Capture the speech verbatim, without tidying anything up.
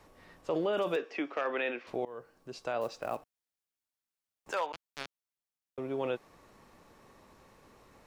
It's a little bit too carbonated for this style of stout. So, we want to